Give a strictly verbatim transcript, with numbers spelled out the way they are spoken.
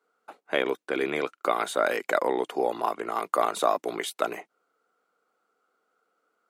Heilutteli nilkkaansa eikä ollut huomaavinaakaan saapumistani.